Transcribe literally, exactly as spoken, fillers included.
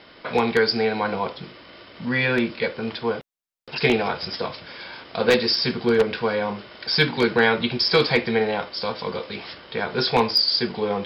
one goes in the end of my knot, really get them to a skinny knots and stuff. Uh, they're just super glued onto a um, super glued round. You can still take them in and out and stuff. I've got the doubt. This one's super glued onto